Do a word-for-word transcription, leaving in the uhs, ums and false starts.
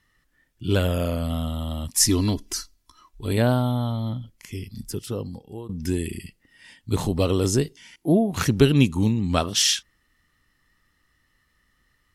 לציונות. הוא היה כניצוץ שואה מאוד uh, מחובר לזה. הוא חיבר ניגון מרש,